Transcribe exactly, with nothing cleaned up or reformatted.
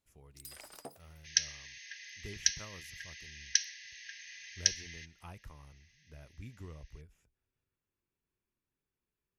forties. And um, Dave Chappelle is the fucking legend and icon that we grew up with.